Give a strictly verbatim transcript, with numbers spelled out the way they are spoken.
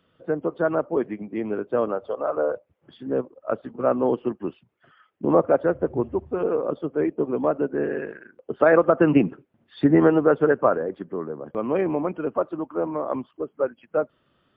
Se întorcea înapoi din, din rețeaua națională și ne asigura nouă surplusul. Numai că această conductă a suferit o grămadă de... s-a erodat în timp și nimeni nu vrea să o repare, aici e problema. Noi, în momentul de față, lucrăm, am scos la licitație